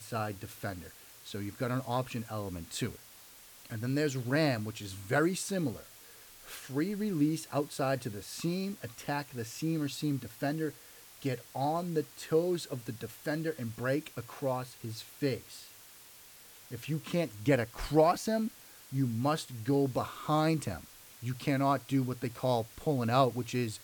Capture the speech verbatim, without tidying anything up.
side defender. So you've got an option element to it. And then there's ram, which is very similar. Free release outside to the seam, attack the seam or seam defender, get on the toes of the defender and break across his face. If you can't get across him, you must go behind him. You cannot do what they call pulling out, which is